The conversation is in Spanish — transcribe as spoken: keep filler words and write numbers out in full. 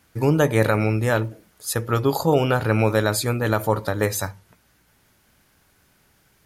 Tras la Segunda Guerra Mundial, se produjo una remodelación de la fortaleza.